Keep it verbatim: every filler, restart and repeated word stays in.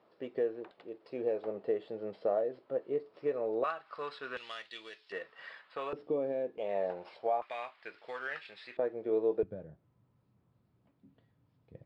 because it, it too has limitations in size, but it's getting a lot closer than my DeWitt did. So let's go ahead and swap off to the quarter inch and see if I can do a little bit better. Okay.